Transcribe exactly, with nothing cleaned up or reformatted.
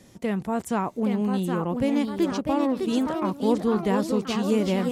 în fața Uniunii Europene, principalul fiind acordul de asociere.